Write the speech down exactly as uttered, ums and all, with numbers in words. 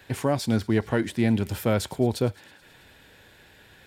For us, and as we approach the end of the first quarter,